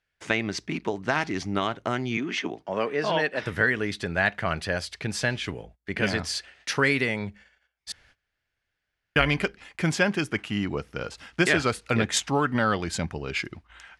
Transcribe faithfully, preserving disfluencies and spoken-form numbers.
famous people, that is not unusual. Although isn't oh. it, at the very least in that contest, consensual? Because yeah. it's trading... Yeah, I mean, co- consent is the key with this. This yeah. is a, an yeah. extraordinarily simple issue.